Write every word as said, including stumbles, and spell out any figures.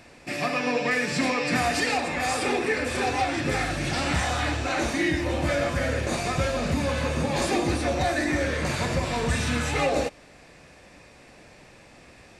I'm a little way to attack. So get somebody back. I like people, wait a minute. I never grew up the poor, so put your money in it. I'm from a region store.